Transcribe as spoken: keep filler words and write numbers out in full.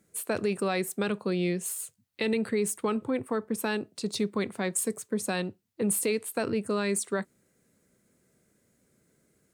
that legalized medical use and increased one point four percent to two point five six percent in states that legalized rec-